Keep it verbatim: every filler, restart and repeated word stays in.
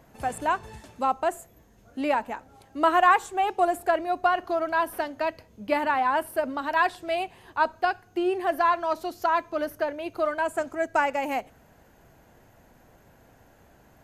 फैसला वापस लिया गया। महाराष्ट्र में पुलिसकर्मियों पर कोरोना संकट गहराया। महाराष्ट्र में अब तक तीन हजार नौ सौ साठ पुलिसकर्मी कोरोना संक्रमित पाए गए हैं।